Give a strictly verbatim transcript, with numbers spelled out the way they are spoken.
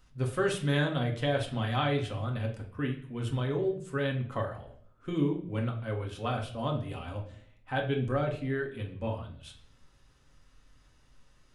The first man I cast my eyes on at the creek was my old friend Carl, who, when I was last on the isle, had been brought here in bonds.